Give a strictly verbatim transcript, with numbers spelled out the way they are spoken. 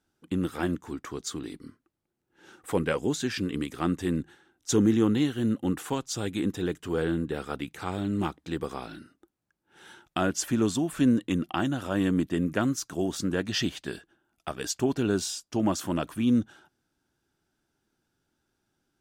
in Reinkultur zu leben. Von der russischen Immigrantin zur Millionärin und Vorzeigeintellektuellen der radikalen Marktliberalen. Als Philosophin in einer Reihe mit den ganz Großen der Geschichte, Aristoteles, Thomas von Aquin,